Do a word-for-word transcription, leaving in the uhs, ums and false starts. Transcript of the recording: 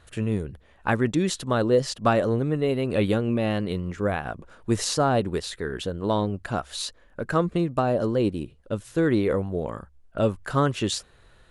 Afternoon, I reduced my list by eliminating a young man in drab, with side whiskers and long cuffs, accompanied by a lady of thirty or more, of conscious